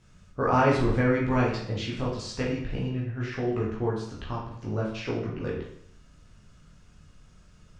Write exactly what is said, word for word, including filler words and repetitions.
Her eyes were very bright, and she felt a steady pain in her shoulder towards the top of the left shoulder blade.